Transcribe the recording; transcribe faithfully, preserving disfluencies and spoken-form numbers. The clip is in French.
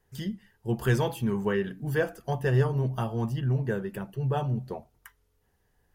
Ki représente une voyelle ouverte antérieure non arrondie longue avec un ton bas montant.